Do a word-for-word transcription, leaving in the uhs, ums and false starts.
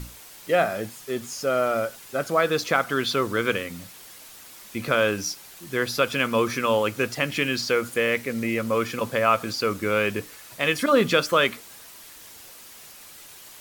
Yeah, it's it's uh, that's why this chapter is so riveting, because there's such an emotional, like the tension is so thick and the emotional payoff is so good, and it's really just like